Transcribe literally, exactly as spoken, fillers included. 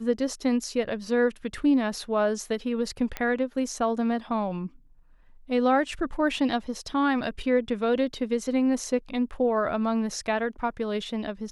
The distance yet observed between us was that he was comparatively seldom at home. A large proportion of his time appeared devoted to visiting the sick and poor among the scattered population of his